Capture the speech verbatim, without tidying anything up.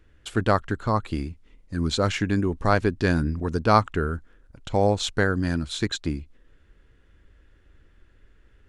for Doctor Cocky and was ushered into a private den where the doctor, a tall, spare man of sixty,